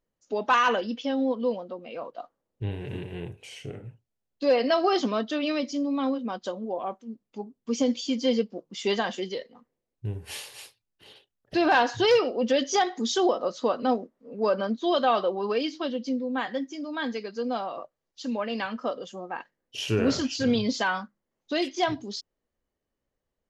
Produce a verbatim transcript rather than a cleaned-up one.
博八了，一篇论文都没有的。嗯嗯嗯，是。对，那为什么就因为京东漫为什么要整我，而不不不先踢这些补学长学姐呢？嗯，对吧？所以我觉得，既然不是我的错，那我能做到的，我唯一错就京都慢。但京都慢这个真的是模棱两可的说法，不是是致是。命伤。所以既然不是